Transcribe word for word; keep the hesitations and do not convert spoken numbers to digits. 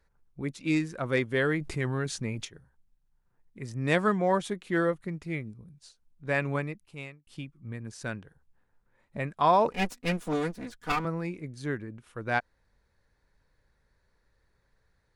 which is of a very timorous nature, is never more secure of continuance than when it can keep men asunder, and all its influence is commonly exerted for that